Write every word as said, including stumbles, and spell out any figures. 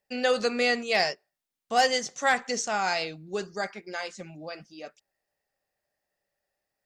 know the man yet, but his practice eye would recognize him when he appeared.